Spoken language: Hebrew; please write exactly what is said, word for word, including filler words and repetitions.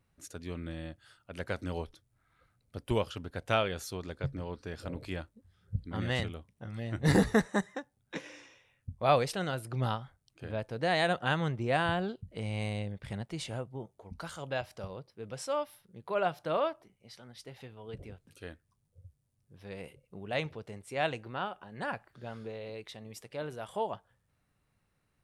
אצטדיון הדלקת נרות. בטוח שבקטר יעשו הדלקת נרות חנוכיה. אמן, אמן. וואו, יש לנו אז גמר, ואתה יודע, היה מונדיאל, מבחינתי שהיה בו כל כך הרבה הפתעות, ובסוף, מכל ההפתעות, יש לנו שתי פיבוריטיות. כן. ואולי עם פוטנציאל לגמר ענק, גם כשאני מסתכל על זה אחורה.